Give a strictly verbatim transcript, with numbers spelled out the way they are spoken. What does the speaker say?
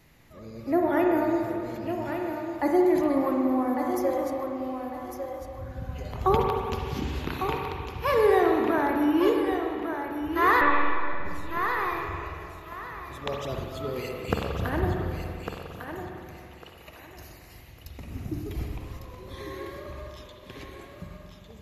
No, I know. No, I know. I think there's only one more. I think there's one more. I think there's one more. Oh. Oh. Hello, buddy. Hello, buddy. Hi. Hi. Just watch out. It's really heavy. I know. I know.